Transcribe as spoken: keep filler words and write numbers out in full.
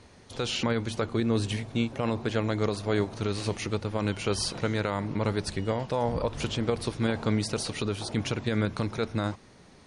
Też mają być taką jedną z dźwigni planu odpowiedzialnego rozwoju, który został przygotowany przez premiera Morawieckiego. To od przedsiębiorców my jako ministerstwo przede wszystkim czerpiemy konkretne